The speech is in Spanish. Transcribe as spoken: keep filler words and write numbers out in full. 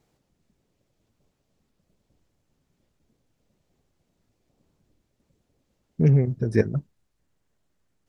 Ujú, te entiendo.